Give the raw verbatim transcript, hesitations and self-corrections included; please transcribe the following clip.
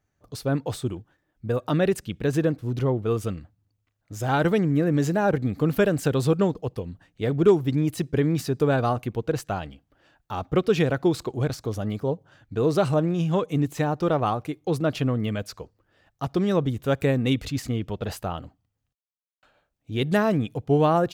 o svém osudu byl americký prezident Woodrow Wilson. Zároveň měly mezinárodní konference rozhodnout o tom, jak budou viníci první světové války potrestáni. A protože Rakousko-Uhersko zaniklo, bylo za hlavního iniciátora války označeno Německo. A to mělo být také nejpřísněji potrestáno. Jednání o poválečné